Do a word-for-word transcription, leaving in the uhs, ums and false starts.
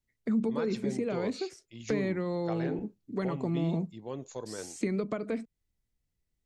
Es un poco Maig difícil a ventós veces, i juny calent, però bueno, bon vi como i bon forment. siendo parte